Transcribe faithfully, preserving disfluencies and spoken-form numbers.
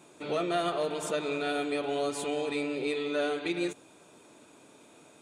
وما أرسلنا من رسول إلا بلسان